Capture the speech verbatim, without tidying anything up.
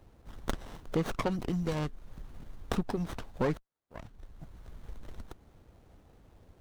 Das kommt in der Zukunft häufig vor.